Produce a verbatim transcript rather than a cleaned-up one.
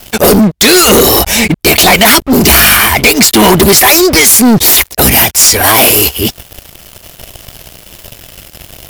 Und du, der kleine Happen da, denkst du, du bist ein Bissen oder zwei?